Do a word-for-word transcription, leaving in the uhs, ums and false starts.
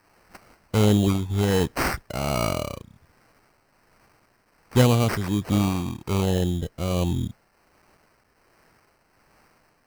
and we hit uh, Yamaha, Suzuki, and um,